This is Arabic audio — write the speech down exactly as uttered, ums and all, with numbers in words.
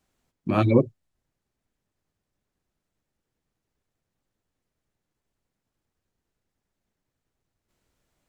ما عجبك؟